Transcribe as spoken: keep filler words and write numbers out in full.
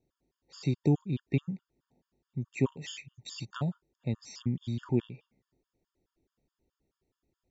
Si tu eating, Josh, Sita, and Sim Yi Hui.